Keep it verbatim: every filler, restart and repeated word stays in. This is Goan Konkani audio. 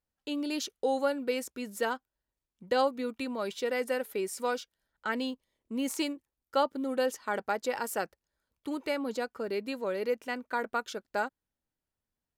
इंग्लिश ओव्हन बेस pizza, Dove beauty moisture face wash आनी निसिन कप नूडल्स काडपाचे आसात, तूं ते म्हज्या खरेदी वळेरेंतल्यान काडपाक शकता?